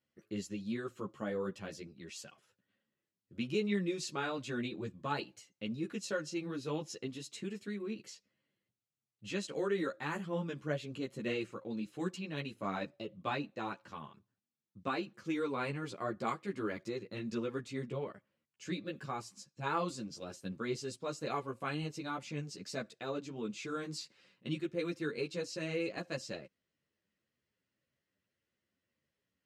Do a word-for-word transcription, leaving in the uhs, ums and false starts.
is the year for prioritizing yourself. Begin your new smile journey with Byte, and you could start seeing results in just two to three weeks. Just order your at-home impression kit today for only fourteen ninety-five at byte dot com. Byte clear aligners are doctor-directed and delivered to your door. Treatment costs thousands less than braces, plus they offer financing options, accept eligible insurance, and you could pay with your H S A, F S A.